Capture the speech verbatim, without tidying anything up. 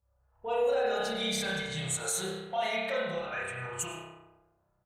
欢迎回来的基地升级基础测试，欢迎更多的美军入驻。